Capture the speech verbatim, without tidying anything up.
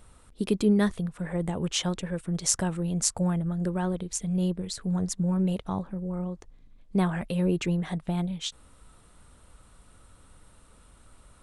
He could do nothing for her that would shelter her from discovery and scorn among the relatives and neighbors who once more made all her world. Now her airy dream had vanished.